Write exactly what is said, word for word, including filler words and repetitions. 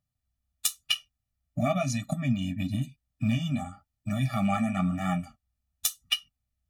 wabaza ikumi n'ibiri na ina noiha mwana na munana.